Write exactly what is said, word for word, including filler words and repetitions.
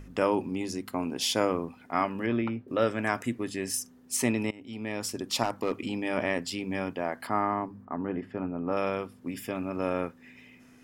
dope music on the show. I'm really loving how people just sending in emails to the chop up email at gmail dot com. I'm really feeling the love. We feeling the love.